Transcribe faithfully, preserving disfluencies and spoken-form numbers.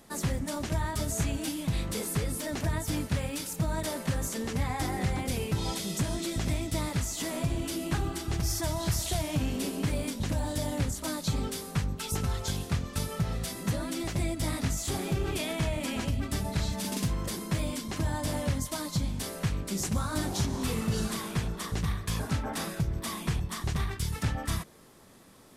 With no privacy, this is the price we pay for the personality. Don't you think that it's strange? So strange. Big brother is watching. He's watching. Don't you think that it's strange? The big brother is watching. He's watching you.